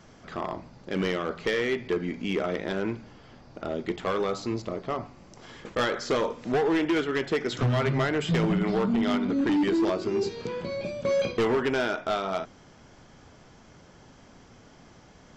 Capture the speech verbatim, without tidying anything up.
com. M A R K W E I N uh, guitar lessons dot com. Alright, so what we're going to do is we're going to take this chromatic minor scale we've been working on in the previous lessons, and we're going to uh,